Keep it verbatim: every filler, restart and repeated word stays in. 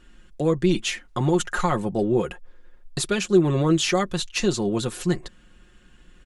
Or beech, a most carvable wood, especially when one's sharpest chisel was a flint.